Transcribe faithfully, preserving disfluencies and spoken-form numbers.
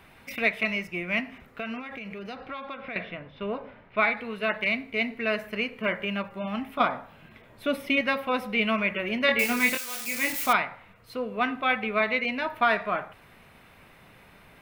fraction is given, convert into the proper fraction. So five twos are ten, ten plus three, thirteen upon five. So see the first denominator. In the denominator was given five. So one part divided in a five part.